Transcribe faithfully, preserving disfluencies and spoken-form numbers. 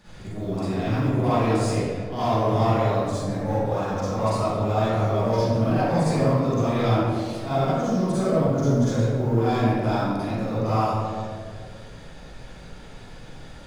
Ja kuuma siinä ihan niin kuin varianssi aallon harjoitus sinne koko ajan, koska vastaan tulee aika hyvä osuus. Mennään kohta siihen ottelusarjaan. Mä kysyn sinulta seuraavan kysymyksen, se kuuluu näin, että, että tota,